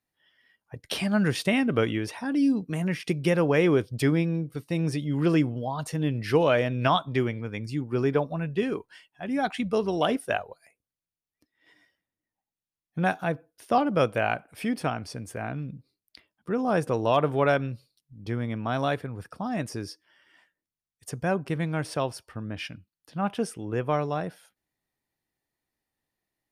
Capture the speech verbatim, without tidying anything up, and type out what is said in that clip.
I can't understand about you is how do you manage to get away with doing the things that you really want and enjoy and not doing the things you really don't want to do? How do you actually build a life that way? And I, I've thought about that a few times since then. I've realized a lot of what I'm doing in my life and with clients is it's about giving ourselves permission to not just live our life,